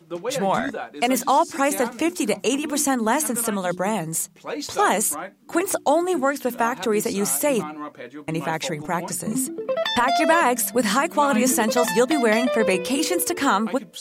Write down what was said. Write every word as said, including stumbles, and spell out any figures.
more. And is all priced at fifty to eighty percent less than similar brands. Plus, Quince only works with factories that use safe manufacturing practices. Pack your bags with high-quality essentials you'll be wearing for vacations to come with